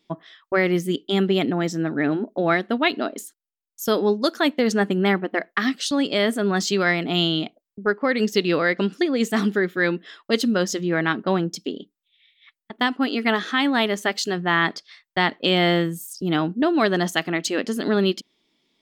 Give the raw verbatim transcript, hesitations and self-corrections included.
where it is the ambient noise in the room or the white noise. So it will look like there's nothing there, but there actually is, unless you are in a recording studio or a completely soundproof room, which most of you are not going to be. At that point, you're going to highlight a section of that that is, you know, no more than a second or two. It doesn't really need to